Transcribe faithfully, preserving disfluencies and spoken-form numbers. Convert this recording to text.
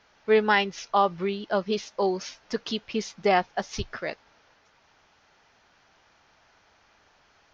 reminds Aubrey of his oath to keep his death a secret.